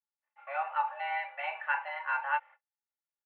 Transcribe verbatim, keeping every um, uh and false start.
एवं अपने बैंक खाते आधार